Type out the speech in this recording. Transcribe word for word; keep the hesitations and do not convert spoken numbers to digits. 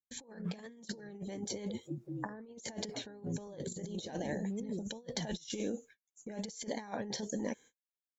Before guns were invented, armies had to throw bullets at each other, and if a bullet touched you, you had to sit out until the next